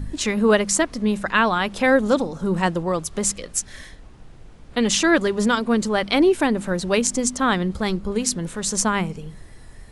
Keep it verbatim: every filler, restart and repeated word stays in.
The teacher who had accepted me for ally cared little who had the world's biscuits, and assuredly was not going to let any friend of hers waste his time in playing policeman for society.